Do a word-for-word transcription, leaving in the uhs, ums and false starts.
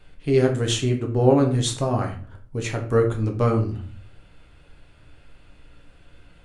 He had received a ball in his thigh, which had broken the bone.